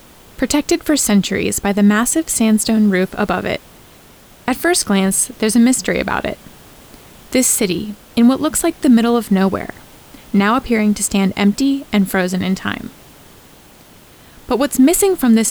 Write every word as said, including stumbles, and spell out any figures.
protected for centuries by the massive sandstone roof above it. At first glance, there's a mystery about it. This city, in what looks like the middle of nowhere, now appearing to stand empty and frozen in time. But what's missing from this